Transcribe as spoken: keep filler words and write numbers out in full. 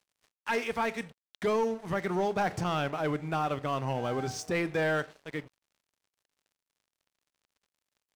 I if I could go, if I could roll back time, I would not have gone home. I would have stayed there like a